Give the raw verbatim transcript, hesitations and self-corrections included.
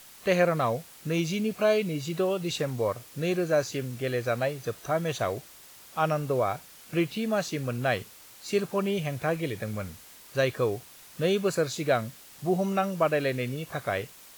तेहरानाव नैजि निफ्राय नैजिद' दिसेम्बर नैरोजा सिम गेलेजानाय जोबथा मेचआव आनन्दआ ब्रैथि मासि मोननाय शिरभनि हेंथा गेलेदोंमोन, जायखौ नै बोसोर सिगां बुहुमनां बादायलायनायनि थाखाय